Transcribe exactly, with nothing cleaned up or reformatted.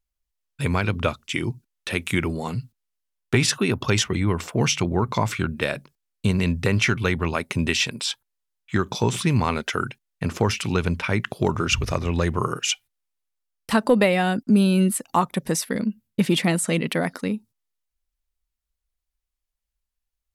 They might abduct you, take you to one. Basically a place where you are forced to work off your debt in indentured labor-like conditions. You're closely monitored and forced to live in tight quarters with other laborers. Takobeya means octopus room, if you translate it directly.